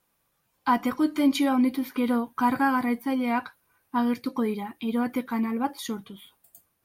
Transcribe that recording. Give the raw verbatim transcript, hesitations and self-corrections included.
Ateko tentsioa handituz gero, karga-garraitzaileak agertuko dira, eroate-kanal bat sortuz.